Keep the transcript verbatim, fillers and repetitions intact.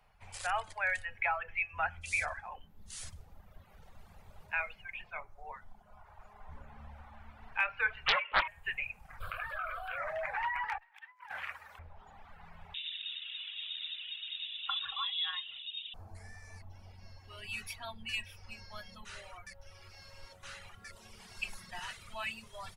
Somewhere in this galaxy must be our home. Our search is our war. Our search is our destiny. Will you tell me if we won the war? Is that why you want